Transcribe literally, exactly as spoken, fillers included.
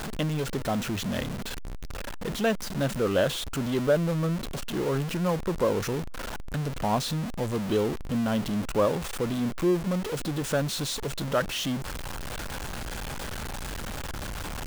any of the countries named. It led, nevertheless, to the abandonment of the original proposal and the passing of a bill in nineteen twelve for the improvement of the defences of the Dutch sheep.